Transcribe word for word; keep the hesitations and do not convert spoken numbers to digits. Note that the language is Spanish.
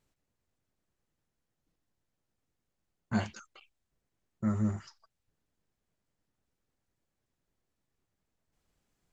Ahí está. Ajá.